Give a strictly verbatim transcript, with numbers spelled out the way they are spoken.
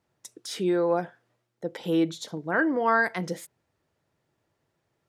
to the page to learn more and to